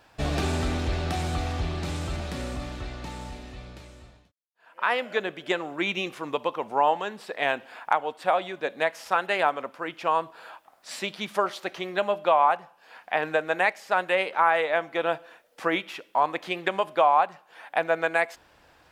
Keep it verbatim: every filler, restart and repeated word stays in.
I am going to begin reading from the book of Romans, and I will tell you that next Sunday I'm going to preach on Seek Ye First the Kingdom of God, and then the next Sunday I am going to preach on the Kingdom of God, and then the next